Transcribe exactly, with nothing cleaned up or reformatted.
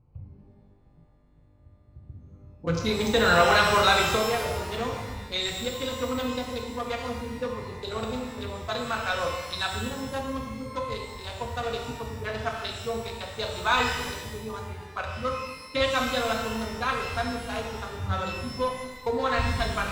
Pues sí, mister, enhorabuena por la victoria. Lo primero, eh, decías que en la segunda mitad el equipo había conseguido pues, el orden de remontar el marcador. En la primera mitad hemos visto que le ha costado al equipo superar esa presión que, que hacía el rival, que el equipo dio antes del partido. ¿Qué ha cambiado la segunda mitad? ¿Los cambios que ha hecho también el equipo? ¿Cómo analiza el partido?